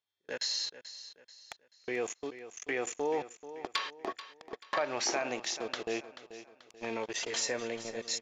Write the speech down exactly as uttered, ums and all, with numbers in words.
Yes, yes, yes, yes. Three or four, three or four. Final standings for today, and obviously assembling, and it's